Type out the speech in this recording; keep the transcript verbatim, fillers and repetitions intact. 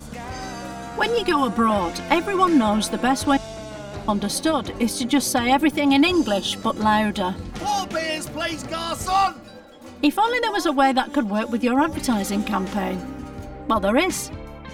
When you go abroad, everyone knows the best way understood is to just say everything in English but louder. Four beers, please, garçon! If only there was a way that could work with your advertising campaign. Well, there is.